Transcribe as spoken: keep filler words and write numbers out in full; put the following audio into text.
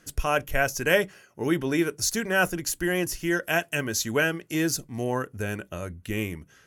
podcast today, where we believe that the student-athlete experience here at M S U M is more than a game.